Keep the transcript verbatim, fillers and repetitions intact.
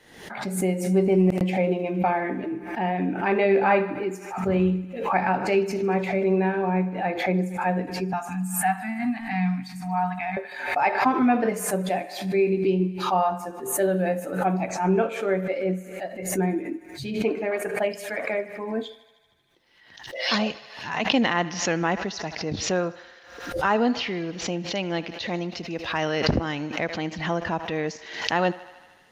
practices within the training environment. Um, I know I it's probably quite outdated, my training now. I, I trained as a pilot in two thousand seven, um, which is a while ago, but I can't remember this subject really being part of the syllabus or the context. I'm not sure if it is at this moment. Do you think there is a place for it going forward? I I can add sort of my perspective. So I went through the same thing, like training to be a pilot, flying airplanes and helicopters. I went